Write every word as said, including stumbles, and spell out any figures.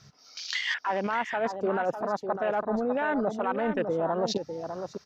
Además, sabes que una vez formas parte de la comunidad, no solamente te llegarán los